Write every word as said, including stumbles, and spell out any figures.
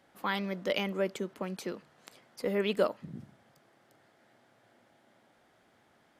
fine with the Android two point two. So here we go.